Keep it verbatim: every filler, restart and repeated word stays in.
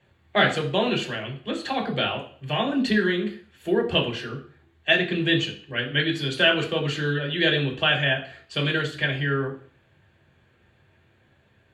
All right, so bonus round. Let's talk about volunteering for a publisher at a convention, right? Maybe it's an established publisher. You got in with Plaid Hat, so I'm interested to kind of hear